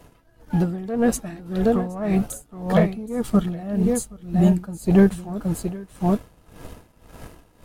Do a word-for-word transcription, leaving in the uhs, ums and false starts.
The Wilderness Act Wilderness provides criteria for lands being considered for considered for